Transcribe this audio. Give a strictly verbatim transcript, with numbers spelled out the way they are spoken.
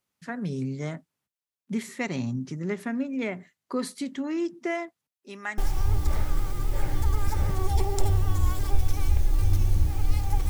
famiglie differenti, delle famiglie costituite in maniera...